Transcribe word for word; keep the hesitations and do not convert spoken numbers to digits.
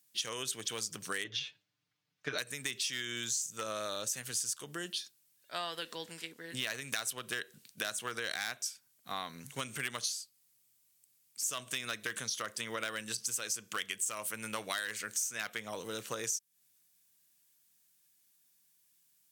chose, which was the bridge. Because I think they choose the San Francisco Bridge. Oh, the Golden Gate Bridge. Yeah, I think that's what they're that's where they're at. Um, when pretty much something like they're constructing or whatever and just decides to break itself, and then the wires are snapping all over the place.